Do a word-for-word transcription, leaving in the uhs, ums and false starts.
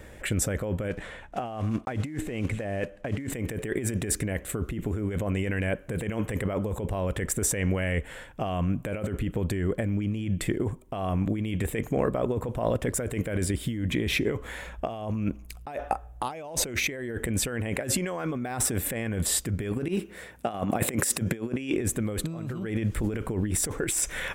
election cycle. But um, I do think that I do think that there is a disconnect for people who live on the internet, that they don't think about local politics the same way um, that other people do. And we need to. Um, we need to think more about local politics. I think that is a huge issue. Um, I, I also share your concern, Hank. As you know, I'm a massive fan of stability. Um, I think stability is the most mm-hmm. underrated political resource.